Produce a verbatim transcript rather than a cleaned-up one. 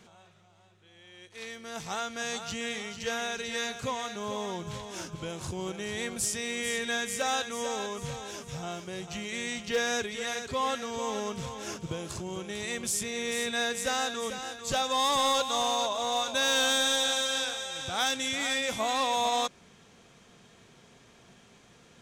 همگی گریه کنون بخونیم سینه زنون همگی گریه کنون بخونیم سینه زنون جوانان بنی ها